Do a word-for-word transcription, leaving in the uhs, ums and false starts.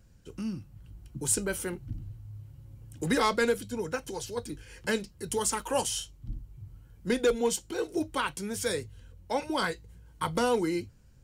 Mm. Osimbe film. Obi our benefit no. That was what it, and it was across. Me the most painful part. Ni say, omo I abanwe.